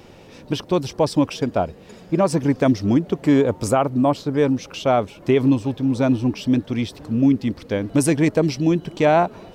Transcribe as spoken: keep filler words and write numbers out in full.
mas que todas possam acrescentar. E nós acreditamos muito que, apesar de nós sabermos que Chaves teve nos últimos anos um crescimento turístico muito importante, mas acreditamos muito que há